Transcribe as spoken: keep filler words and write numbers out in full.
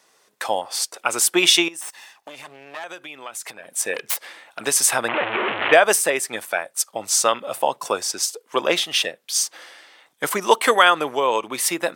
cost. As a species, we have never been less connected, and this is having a devastating effect on some of our closest relationships. If we look around the world, we see that